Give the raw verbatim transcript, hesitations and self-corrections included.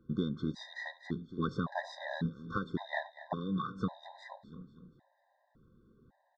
点之前，我向他却宝马赠。